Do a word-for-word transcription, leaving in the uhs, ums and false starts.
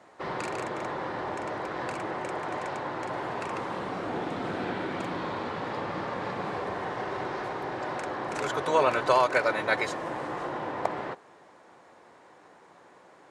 Olisiko tuolla nyt hakeita, niin näkis